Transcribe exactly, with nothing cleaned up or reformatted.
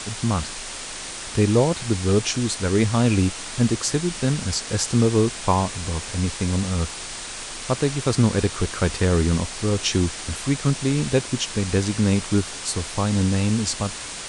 and mud. They laud the virtues very highly, and exhibit them as estimable far above anything on earth. But they give us no adequate criterion of virtue, and frequently that which they designate with so fine a name is but